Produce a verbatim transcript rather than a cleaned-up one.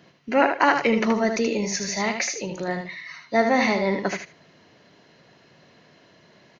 Brought up in poverty in Sussex, England, Lever had an affinity